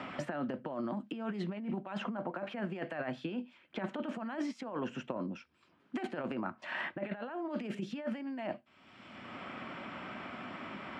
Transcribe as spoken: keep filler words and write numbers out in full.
αισθάνονται πόνο ή ορισμένοι που πάσχουν από κάποια διαταραχή και αυτό το φωνάζει σε όλους τους τόνους. Δεύτερο βήμα. Να καταλάβουμε ότι η ευτυχία δεν είναι